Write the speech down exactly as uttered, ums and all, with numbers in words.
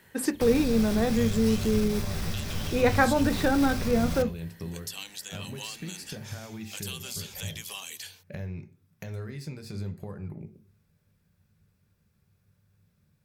disciplina, né, de, de, de... e acabam deixando a criança... And, and the reason this is important